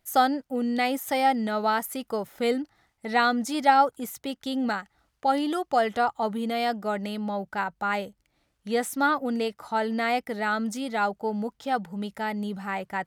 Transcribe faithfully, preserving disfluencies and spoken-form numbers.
सन् उन्नाइस सय नवासीको फिल्म रामजी राव स्पिकिङमा पहिलोपल्ट अभिनय गर्ने मौका पाए, यसमा उनले खलनायक रामजी रावको मुख्य भूमिका निभाएका